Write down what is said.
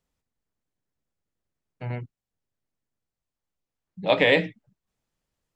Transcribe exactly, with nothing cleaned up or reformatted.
嗯，OK，